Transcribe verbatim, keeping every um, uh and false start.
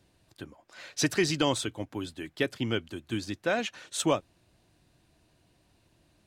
Cette résidence se compose de quatre immeubles de deux étages, soit